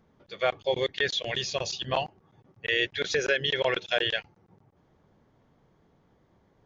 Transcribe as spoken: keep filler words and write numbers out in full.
va provoquer son licenciement et tous ses amis vont le trahir.